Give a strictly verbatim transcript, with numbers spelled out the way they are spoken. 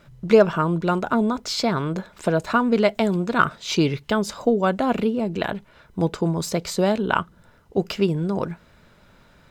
blev han bland annat känd för att han ville ändra kyrkans hårda regler mot homosexuella och kvinnor.